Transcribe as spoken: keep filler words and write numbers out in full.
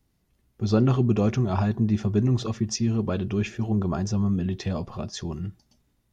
Besondere Bedeutung erhalten die Verbindungsoffiziere bei der Durchführung gemeinsamer Militäroperationen.